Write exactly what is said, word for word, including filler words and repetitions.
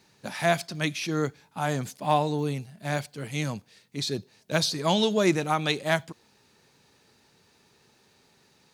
I have to make sure I am following after him. He said, that's the only way that I may apprehend